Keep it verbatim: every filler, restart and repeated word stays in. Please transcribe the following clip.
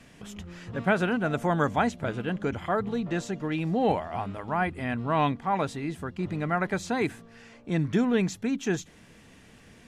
The president and the former vice president could hardly disagree more on the right and wrong policies for keeping America safe. In dueling speeches,